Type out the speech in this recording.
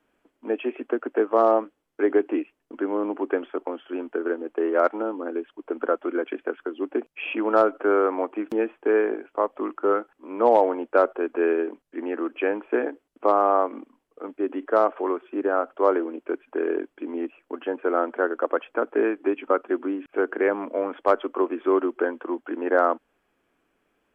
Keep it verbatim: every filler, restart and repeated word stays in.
necesită câteva pregătiri. În primul rând, nu putem să construim pe vreme de iarnă, mai ales cu temperaturile acestea scăzute. Și un alt motiv este faptul că noua unitate de primiri urgențe va împiedica folosirea actualei unități de primiri urgențe la întreagă capacitate, deci va trebui să creăm un spațiu provizoriu pentru primirea